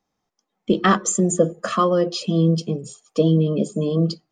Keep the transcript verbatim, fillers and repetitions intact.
The absence of color change in staining is named